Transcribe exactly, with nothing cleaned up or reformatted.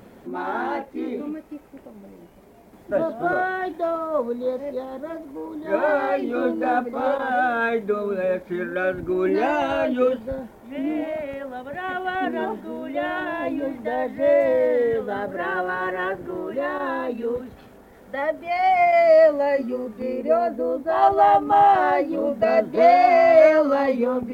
माती पाय डोवल्याच्या रसगुल्या युद्ध पाय डोवल्याच्या रसगुल्या युद्ध रे बाबरावा रसगुल्या युद्ध रे बाबरावा रसगुल्या युद्ध बेला युद्ध रो दुजाला मा युद्ध बेला युद्ध